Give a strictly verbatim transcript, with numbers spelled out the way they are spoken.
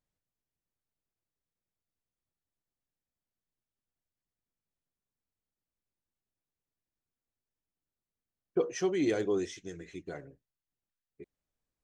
Yo, yo vi algo de cine mexicano.